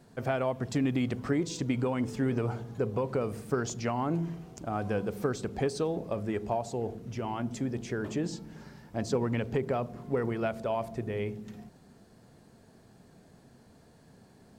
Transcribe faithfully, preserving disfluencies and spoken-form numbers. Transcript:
I've had opportunity to preach, to be going through the, the book of First John, uh, the, the first epistle of the Apostle John to the churches. And so we're going to pick up where we left off today.